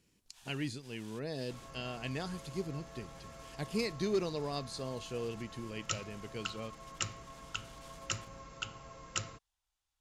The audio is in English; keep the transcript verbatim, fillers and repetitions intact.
I recently read, uh, I now have to give an update to it. I can't do it on the Rob Saul show. It'll be too late by then because uh,